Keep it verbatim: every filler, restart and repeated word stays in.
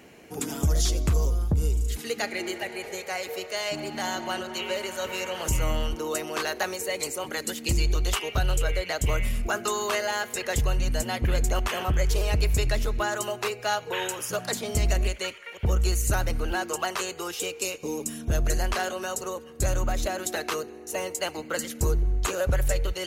Uma hora chegou. Explica, acredita, critica e fica a gritar. Quando tiveres ouvir uma som do emulata, me segue em som preto esquisito. Desculpa, não tô até da cor. Quando ela fica escondida na track, tem uma pretinha que fica a chupar o meu picabu. Só que a chinega critica, porque sabem que eu nago bandido chique. uh, Representar o meu grupo, quero baixar o estatuto. Sem tempo pra disputa, que eu é perfeito de